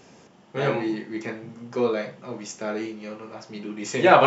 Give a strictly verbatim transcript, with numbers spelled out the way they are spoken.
like we we can go like oh we studying you all don't ask me do this